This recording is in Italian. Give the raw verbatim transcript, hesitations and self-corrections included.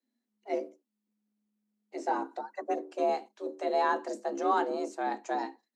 Eh, esatto, anche perché tutte le altre stagioni, cioè cioè